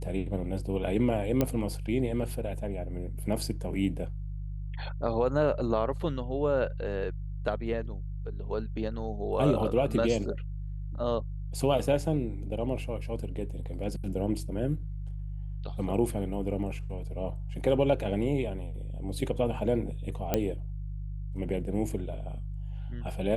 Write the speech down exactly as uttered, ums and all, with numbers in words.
تقريبا، والناس دول يا اما يا اما في المصريين يا اما في فرقه تانية يعني من- في نفس التوقيت ده. هو انا اللي اعرفه ان هو آه، بتاع بيانو، اللي هو البيانو ايوه هو هو دلوقتي بيانو، ماستر. اه. بس هو اساسا درامر شا- شاطر جدا، كان بيعزف درامز تمام. تحفة. فمعروف يعني ان هو درامر شاطر، اه عشان كده بقول لك اغانيه يعني الموسيقى بتاعته حاليا ايقاعيه لما بيقدموه في مم. الحفلات.